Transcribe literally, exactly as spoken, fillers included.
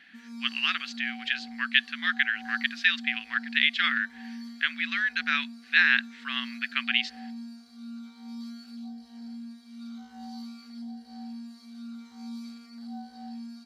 what a lot of us do, which is market to marketers, market to salespeople, market to H R. And we learned about that from the companies.